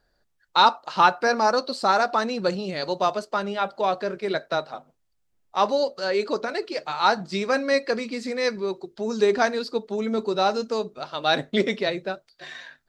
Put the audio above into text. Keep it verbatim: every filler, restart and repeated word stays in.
आप हाथ पैर मारो तो सारा पानी वही है, वो वापस पानी आपको आकर के लगता था। अब वो एक होता ना कि आज जीवन में कभी किसी ने पूल देखा नहीं, उसको पूल में कुदा दो तो हमारे लिए क्या ही था।